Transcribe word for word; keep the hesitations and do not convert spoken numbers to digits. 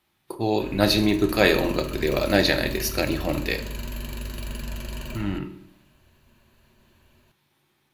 こう、馴染み深い音楽ではないじゃないですか、日本で。うん。